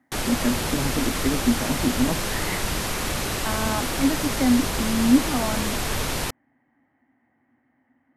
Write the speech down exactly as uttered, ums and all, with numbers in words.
Mikä vähän selittelee, mikä on silmä? Uh, entä sitten mikä on